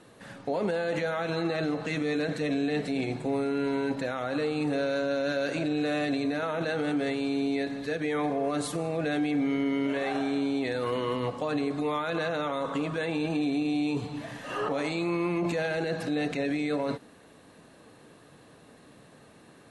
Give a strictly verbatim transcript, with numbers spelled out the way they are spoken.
وما جعلنا القبلة التي كنت عليها إلا لنعلم من يتبع الرسول ممن ينقلب على عقبيه وإن كانت لكبيرة